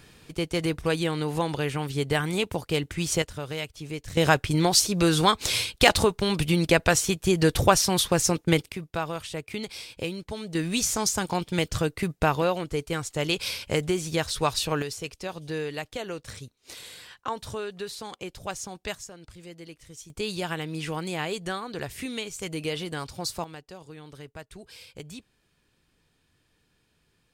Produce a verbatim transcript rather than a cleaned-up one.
Était déployée en novembre et janvier dernier pour qu'elle puisse être réactivée très rapidement si besoin. Quatre pompes d'une capacité de trois cent soixante mètres cubes par heure chacune et une pompe de huit cent cinquante mètres cubes par heure ont été installées dès hier soir sur le secteur de la caloterie. Entre deux cents et trois cents personnes privées d'électricité hier à la mi-journée à Hesdin. De la fumée s'est dégagée d'un transformateur rue André Patou. dix